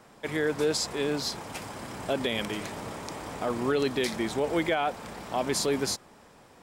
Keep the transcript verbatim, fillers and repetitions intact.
Right here, this is a dandy. I really dig these. What we got, obviously this